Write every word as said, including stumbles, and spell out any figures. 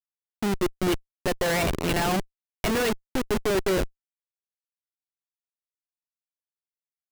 that they're in, you know? And really super feel good.